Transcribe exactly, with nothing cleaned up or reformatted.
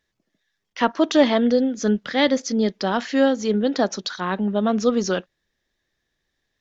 Kaputte Hemden sind prädestiniert dafür, sie im Winter zu tragen, wenn man sowieso